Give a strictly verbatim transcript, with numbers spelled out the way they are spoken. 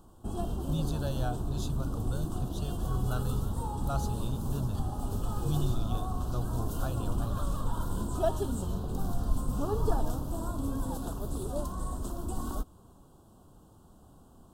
निजिराया रिसिभारखौनो खेबसे खुलुमनानै लासैयै दोनो मिनिहोयो गावखौ आयनायाव नायनानै